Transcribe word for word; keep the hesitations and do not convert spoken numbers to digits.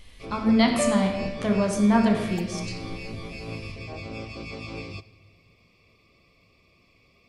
On the next night, there was another feast.